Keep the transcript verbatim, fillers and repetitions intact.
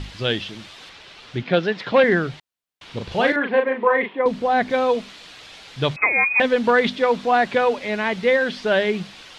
Because it's clear the players have embraced Joe Flacco, the f- have embraced Joe Flacco, and I dare say